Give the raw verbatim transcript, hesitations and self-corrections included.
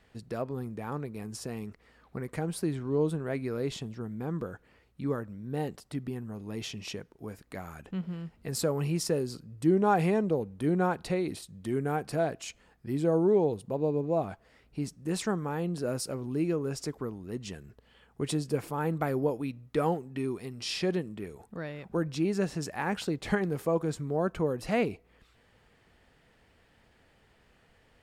is doubling down again, saying, when it comes to these rules and regulations, remember, you are meant to be in relationship with God. Mm-hmm. And so when he says, do not handle, do not taste, do not touch, these are rules, blah, blah, blah, blah. He's, this reminds us of legalistic religion, which is defined by what we don't do and shouldn't do. Right. Where Jesus has actually turned the focus more towards, hey,